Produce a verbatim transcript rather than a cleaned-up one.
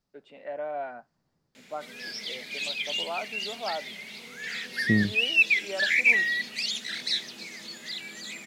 Eu tinha, era impacto, é, temas tabulados e orlados. Sim. E, e era cirúrgico.